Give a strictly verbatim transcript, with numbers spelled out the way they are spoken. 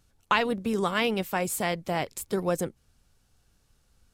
I would be lying if I said that there wasn't